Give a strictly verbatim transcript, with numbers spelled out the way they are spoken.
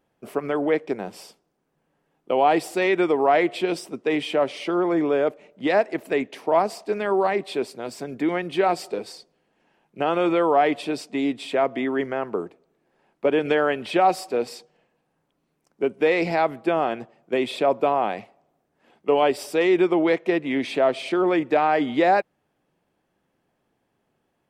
and from their wickedness. Though I say to the righteous that they shall surely live, yet if they trust in their righteousness and do injustice, none of their righteous deeds shall be remembered. But in their injustice that they have done, they shall die. Though I say to the wicked, you shall surely die, yet